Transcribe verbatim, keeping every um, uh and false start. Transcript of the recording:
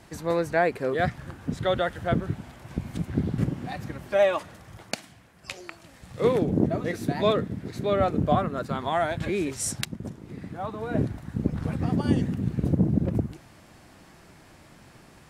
As well as Diet Coke. Yeah, let's go Doctor Pepper. That's gonna fail. Oh, explode, exploded out the bottom that time. All right. Jeez. Get out of the way. What about mine?